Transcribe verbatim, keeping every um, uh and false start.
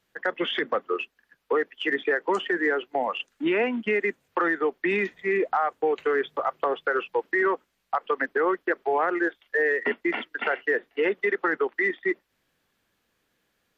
Κάποιου σύμπαντος. Ο επιχειρησιακός σχεδιασμός, η έγκαιρη προειδοποίηση από το, από το αστεροσκοπείο, από το Μετεό και από άλλες ε, επίσημες αρχές. Η έγκαιρη προειδοποίηση